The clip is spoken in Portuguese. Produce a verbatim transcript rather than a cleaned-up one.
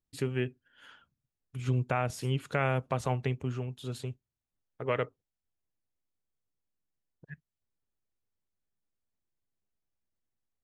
Deixa eu ver. Juntar assim e ficar, passar um tempo juntos assim. Agora,